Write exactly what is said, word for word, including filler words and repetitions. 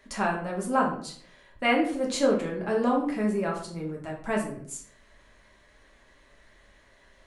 turn there was lunch. Then, for the children, a long cosy afternoon with their presents.